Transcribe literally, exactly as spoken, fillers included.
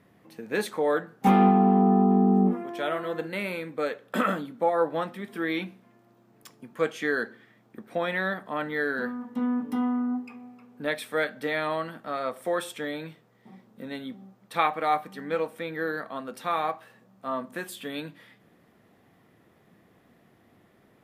to this chord, which I don't know the name, but you bar one through three. You put your your pointer on your next fret down, uh, fourth string, and then you top it off with your middle finger on the top, um, fifth string.